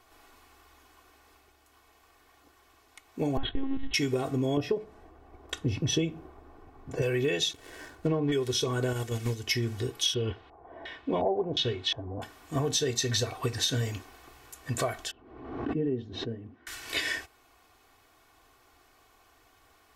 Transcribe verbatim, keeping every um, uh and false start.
One last thing, I'm going to tube out the Marshall. As you can see, there it is. And on the other side I have another tube that's, uh, well, I wouldn't say it's similar. I would say it's exactly the same. In fact, it is the same.